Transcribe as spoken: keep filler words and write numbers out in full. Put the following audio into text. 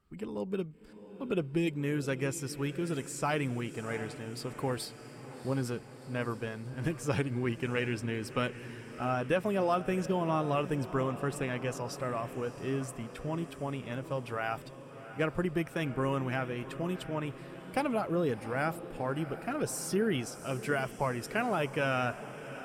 We get a little bit of a little bit of big news, I guess, this week. It was an exciting week in Raiders news. Of course, when has it never been an exciting week in Raiders news? But uh, definitely got a lot of things going on, a lot of things brewing. First thing I guess I'll start off with is the twenty twenty N F L Draft. We got a pretty big thing brewing. We have a twenty twenty, kind of not really a draft party, but kind of a series of draft parties, kind of like uh,